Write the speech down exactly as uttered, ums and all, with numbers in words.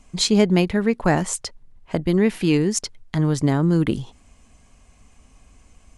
She had made her request, had been refused, and was now moody.